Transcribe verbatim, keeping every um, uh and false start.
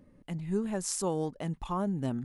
and who has sold and pawned them?